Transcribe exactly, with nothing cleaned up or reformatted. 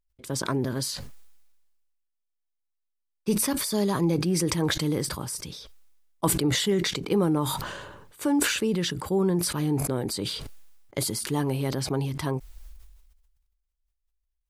etwas anderes. Die Zapfsäule an der Dieseltankstelle ist rostig. Auf dem Schild steht immer noch fünf schwedische Kronen zweiundneunzig. Es ist lange her, dass man hier tankt.